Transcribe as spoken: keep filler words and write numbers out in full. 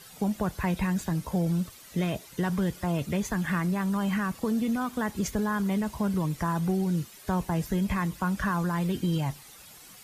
ความปลอดภัยทางสังคมและระเบิดแตกได้สังหารอย่างน้อยห้าคนอยู่นอกรัฐอิสลามในนครหลวงกาบูลต่อไปเชิญทานฟังข่าวรายละเอียด